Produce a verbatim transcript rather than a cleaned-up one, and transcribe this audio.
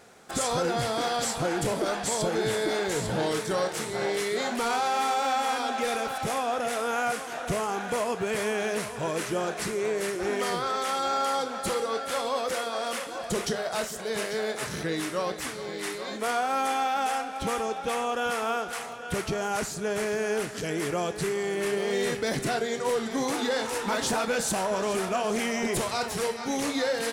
دارم تو هم با حاجاتی من گرفتارم تو هم باب حاجاتی من تو رو دارم تو که اصل خیراتی من تو رو دارم تو که اصل خیراتی بهترین الگوی مکتب ساراللهی تو عطر و بوی